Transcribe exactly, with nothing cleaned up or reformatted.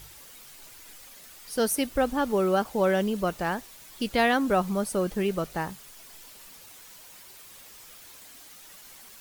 শশীপ্ৰভা বৰুৱা সোঁৱৰণী বঁটা সীতাৰাম ব্ৰহ্মচৌধুৰী বঁটা